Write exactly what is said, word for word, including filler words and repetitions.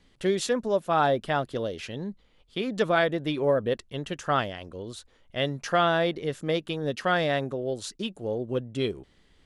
To simplify calculation, he divided the orbit into triangles and tried if making the triangles equal would do.